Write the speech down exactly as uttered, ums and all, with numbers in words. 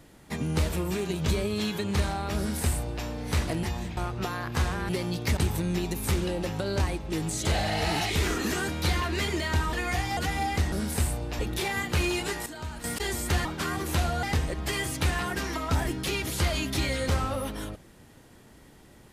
Never really gave enough, and out my eye, then you giving me the feeling of a lightning strike. Look at me now, I can't even touch this stuff. I'm falling. This ground of mud keeps shaking. Oh.